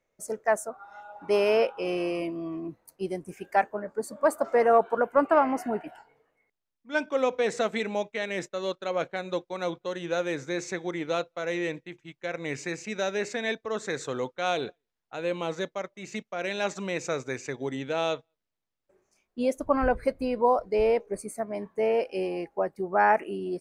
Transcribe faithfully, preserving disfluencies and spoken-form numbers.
Es el caso de eh, identificar con el presupuesto, pero por lo pronto vamos muy bien. Blanco López afirmó que han estado trabajando con autoridades de seguridad para identificar necesidades en el proceso local, además de participar en las mesas de seguridad. Y esto con el objetivo de precisamente eh, coadyuvar y